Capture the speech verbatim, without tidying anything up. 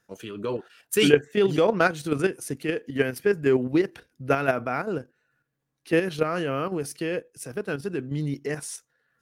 Son field goal. T'sais, le field goal, Marc, je veux dire, c'est qu'il y a une espèce de whip dans la balle que, genre, il y a un où est-ce que ça fait un espèce de mini S.